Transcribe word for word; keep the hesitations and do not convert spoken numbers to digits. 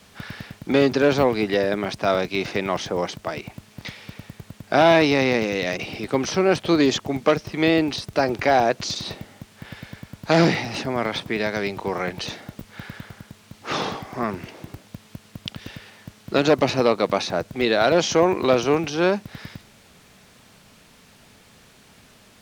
mentre el Guillem estava aquí fent el seu espai. Ai, ai, ai, ai, ai. I com són estudis compartiments tancats... Ai, deixeu-me respirar que vinc corrents. Uf. Doncs ha passat el que ha passat. Mira, ara són les onze